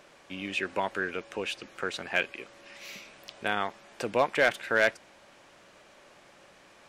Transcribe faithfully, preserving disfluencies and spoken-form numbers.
you use your bumper to push the person ahead of you. Now, to bump draft correct,